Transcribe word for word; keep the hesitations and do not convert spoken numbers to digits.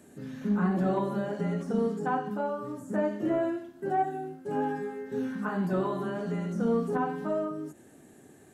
And all the little tadpoles said no, no, no. And all the little tadpoles